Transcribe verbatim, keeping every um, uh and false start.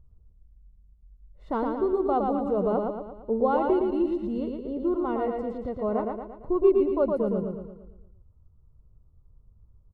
শান্তনু বাবুর জবাব, ওয়ার্ডে বিষ দিয়ে ইঁদুর মারার চেষ্টা করা খুবই বিপজ্জনক।